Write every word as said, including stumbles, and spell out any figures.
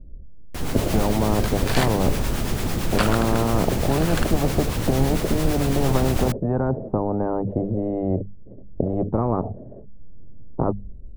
É uma pessoa, uma coisa que você tem que levar em consideração, né, antes de, de ir pra lá. Tá?